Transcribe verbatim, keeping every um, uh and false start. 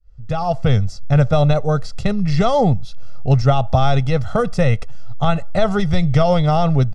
Dolphins. N F L Network's Kim Jones will drop by to give her take on everything going on with